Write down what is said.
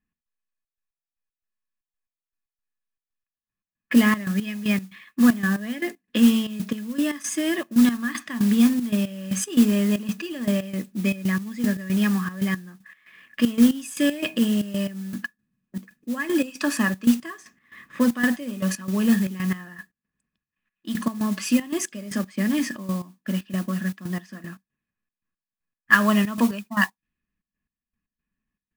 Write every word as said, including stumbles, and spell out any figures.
Claro, bien, bien. Bueno, a ver, eh, te voy a hacer una más también de, sí, de- del estilo de, de la música que veníamos hablando, que dice, eh, ¿cuál de estos artistas fue parte de Los Abuelos de la Nada? Y como opciones, ¿querés opciones o crees que la puedes responder solo? Ah, bueno, no, porque esta,